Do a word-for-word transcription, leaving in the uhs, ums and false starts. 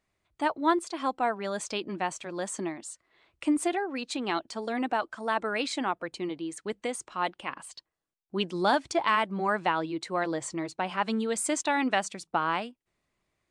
that wants to help our real estate investor listeners, consider reaching out to learn about collaboration opportunities with this podcast. We'd love to add more value to our listeners by having you assist our investors buy,